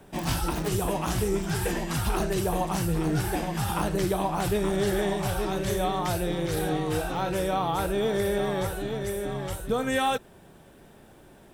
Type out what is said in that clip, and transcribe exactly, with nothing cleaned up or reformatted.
Ale ya ale, ale ya ale, ale ya ale, ale ya ale, ale ya ale. Dünya